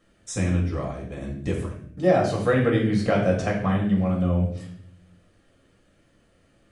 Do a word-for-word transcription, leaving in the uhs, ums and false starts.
Santa Drive and different. Yeah, so for anybody who's got that tech mind and you want to know